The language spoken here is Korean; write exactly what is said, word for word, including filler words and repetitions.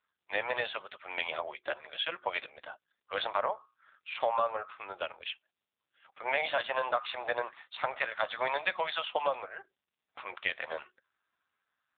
내면에서부터 분명히 하고 있다는 것을 보게 됩니다. 그것은 바로 소망을 품는다는 것입니다. 분명히 자신은 낙심되는 상태를 가지고 있는데 거기서 소망을 품게 되는